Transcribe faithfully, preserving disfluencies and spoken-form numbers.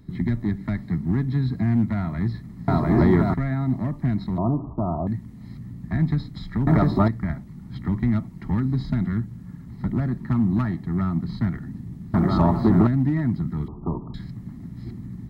You get the effect of ridges and valleys. Valleys. Lay your crayon or pencil on its side and just stroke it just like that, stroking up toward the center, but let it come light around the center. And softly blend the ends of those strokes.